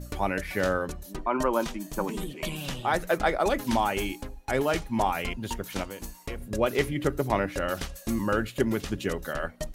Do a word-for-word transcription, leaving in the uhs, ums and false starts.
Punisher, unrelenting killing machine. I, I I like my I like my description of it. If what if you took the Punisher, merged him with the Joker,